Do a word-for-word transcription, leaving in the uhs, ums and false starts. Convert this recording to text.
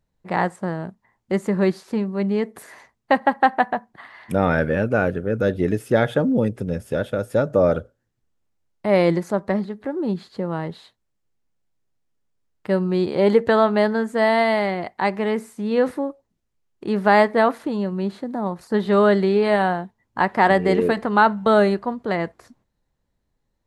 Essa, esse rostinho bonito. Não, é verdade, é verdade. Ele se acha muito, né? Se acha, se adora. É, ele só perde pro Misty, eu acho. Que o Mi- ele pelo menos é agressivo e vai até o fim. O Misty não. Sujou ali a, a cara dele foi E tomar banho completo.